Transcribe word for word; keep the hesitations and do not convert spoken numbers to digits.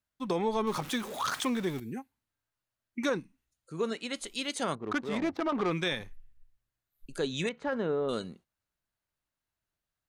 또 넘어가면 갑자기 확 전개되거든요. 그러니까 그거는 일 회차 일 회차만 그렇고요. 그렇지 일 회차만 그런데. 그러니까 이 회차는